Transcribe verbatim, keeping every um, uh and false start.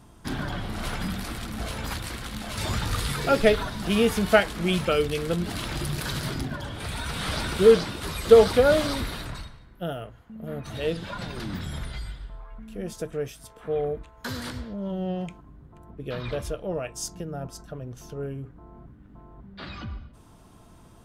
Okay, he is in fact reboning them. Good doggo. Oh, okay. Curious decorations, poor. Oh, could be going better. Alright, Skin Lab's coming through.